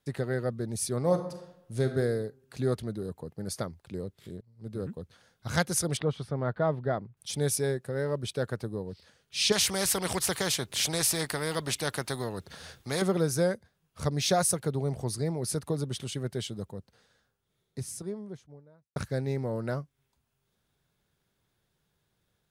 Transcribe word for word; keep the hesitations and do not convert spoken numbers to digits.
קריירה בניסיונות ובקליות מדויקות, מן הסתם, קליות מדויקות. אחת עשרה משלוש עשרה מהקו, גם. שני שיאי קריירה בשתי הקטגוריות. שש מעשר מחוץ לקשת, שני שיאי קריירה בשתי הקטגוריות. מעבר לזה, חמישה עשר כדורים חוזרים, הוא עושה את כל זה ב-שלושים ותשע דקות. עשרים ושמונה שחקנים העונה,